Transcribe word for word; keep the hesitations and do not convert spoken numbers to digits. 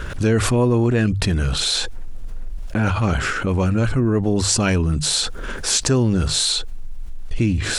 there followed emptiness, a hush of unutterable silence, stillness, peace.